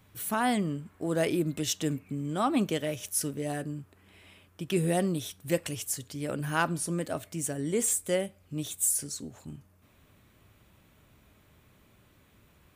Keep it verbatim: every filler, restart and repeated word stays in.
gefallen oder eben bestimmten Normen gerecht zu werden, die gehören nicht wirklich zu dir und haben somit auf dieser Liste nichts zu suchen.